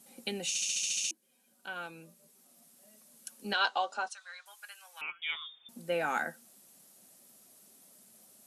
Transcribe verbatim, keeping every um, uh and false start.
in the sh um, not all costs are variable, but in the long they are.